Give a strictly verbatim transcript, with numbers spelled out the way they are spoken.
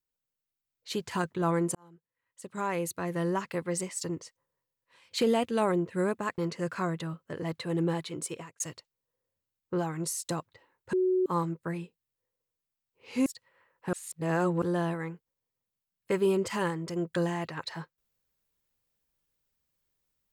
She tugged Lauren's arm, surprised by the lack of resistance. She led Lauren through a back into the corridor that led to an emergency exit. Lauren stopped, put her arm free. Who's her stir was blurring. Vivian turned and glared at her.